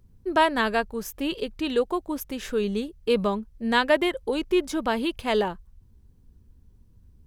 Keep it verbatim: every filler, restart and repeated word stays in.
Gain বা নাগা কুস্তি একটি লোক কুস্তি শৈলী এবং নাগাদের ঐতিহ্যবাহী খেলা।